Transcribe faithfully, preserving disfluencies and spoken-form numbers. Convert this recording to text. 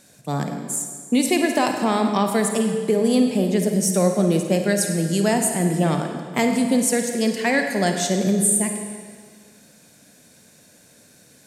Lines. Newspapers dot com offers a billion pages of historical newspapers from the U S and beyond, and you can search the entire collection in seconds.